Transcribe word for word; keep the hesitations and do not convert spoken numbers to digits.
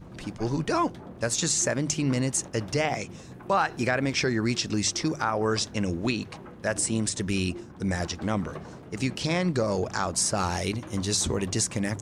people who don't. That's just seventeen minutes a day. But you gotta make sure you reach at least two hours in a week. That seems to be the magic number. If you can go outside and just sort of disconnect